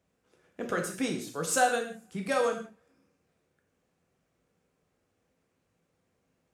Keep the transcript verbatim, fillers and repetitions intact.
and Prince of Peace. Verse seven, keep going.